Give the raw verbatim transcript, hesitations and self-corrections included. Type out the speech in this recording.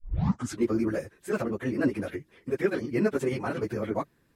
பகுதியில் உள்ள சில தமிழ் மக்கள் என்ன நினைக்கிறார்கள்? இந்த தேர்தலில் என்ன பிரச்சனையை மனதில் வைத்து அவர்கள்